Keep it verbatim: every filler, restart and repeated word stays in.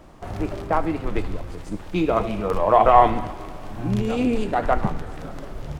Da will ich mal wirklich absetzen. Die da, die da, da, da. Nee, da, da, da.